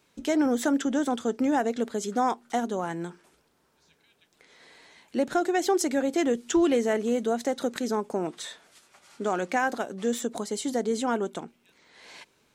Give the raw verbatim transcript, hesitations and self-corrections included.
Nous nous sommes tous deux entretenus avec le président Erdogan. Les préoccupations de sécurité de tous les alliés doivent être prises en compte dans le cadre de ce processus d'adhésion à l'OTAN.